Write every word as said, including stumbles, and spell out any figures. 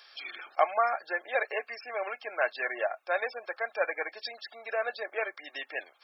Amma jam'iyyar A P C mai mulkin Najeriya ta nesanta kanta daga rikicin cikin gida na jam'iyyar P D P